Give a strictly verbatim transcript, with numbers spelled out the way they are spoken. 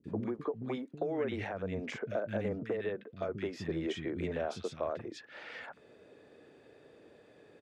We've got, we already have an, int- uh, an embedded obesity issue in our societies.